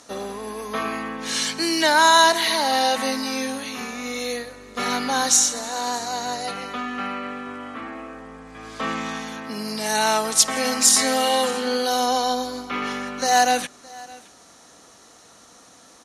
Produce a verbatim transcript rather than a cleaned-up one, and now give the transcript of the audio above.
Not having you here by my side. Now it's been so long that I've